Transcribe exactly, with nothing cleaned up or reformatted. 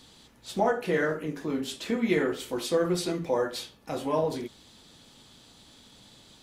SmartCare includes two years for service and parts, as well as a